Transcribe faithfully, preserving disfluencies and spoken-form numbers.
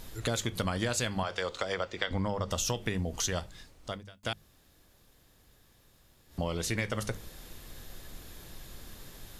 käskyttämään jäsenmaita, jotka eivät ikään kuin noudata sopimuksia tai mitään tämmöille. Siinä ei tämmöistä